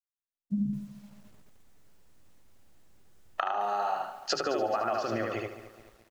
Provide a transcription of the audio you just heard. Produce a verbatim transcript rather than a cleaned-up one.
啊，这个我反倒是没有听。